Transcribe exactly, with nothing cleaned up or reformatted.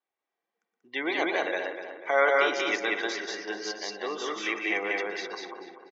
During a pandemic, priority is given to students and those who live nearer to the school.